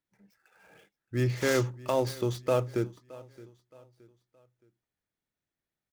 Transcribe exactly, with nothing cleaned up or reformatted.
We have also started